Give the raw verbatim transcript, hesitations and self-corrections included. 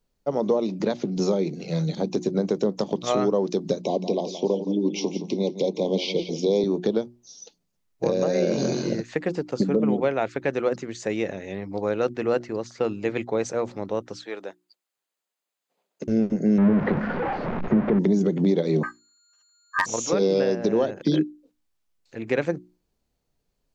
ده موضوع الجرافيك ديزاين، يعني حته ان انت تاخد اه صوره وتبدا تعدل على الصوره دي وتشوف الدنيا بتاعتها ماشيه ازاي وكده. والله آه فكرة التصوير بالموبايل على فكرة دلوقتي مش سيئة، يعني الموبايلات دلوقتي واصلة لليفل كويس أوي في موضوع التصوير ده. م- م- ممكن ممكن بنسبه كبيره، ايوه. بس موضوع ال- آه دلوقتي الجرافيك